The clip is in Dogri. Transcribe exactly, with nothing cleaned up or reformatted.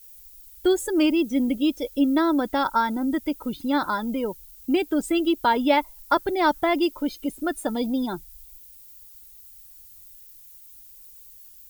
तुस मेरी जिंदगी च इन्ना मता आनंद ते खुशियां आह्नदे ओ। में तुसें गी पाइयै अपने आपै गी खुशकिस्मत समझनी आं।